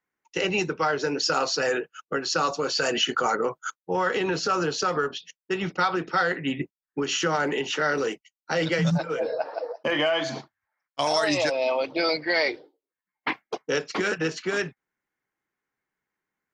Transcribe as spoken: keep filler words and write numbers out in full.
to any of the bars on the south side or the southwest side of Chicago, or in the southern suburbs, then you've probably partied with Sean and Charlie. How you guys doing? Hey, guys. How are oh, you? Yeah, man, we're doing great. That's good. That's good.